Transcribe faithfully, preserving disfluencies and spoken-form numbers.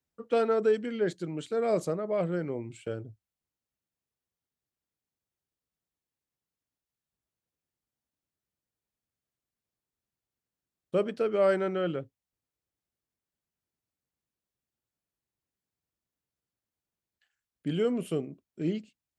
dört tane adayı birleştirmişler. Al sana Bahreyn olmuş yani. Tabii tabii aynen öyle. Biliyor musun? İlk